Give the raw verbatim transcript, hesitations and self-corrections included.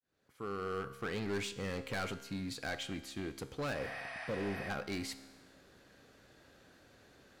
for for English and casualties actually to, to play, but we've had a